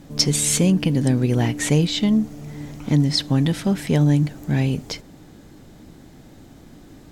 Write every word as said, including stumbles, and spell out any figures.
to sink into the relaxation and this wonderful feeling right